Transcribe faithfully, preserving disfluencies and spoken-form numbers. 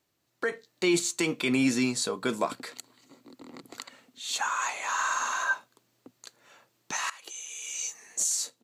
pretty stinking easy, so good luck. Shia Baggins.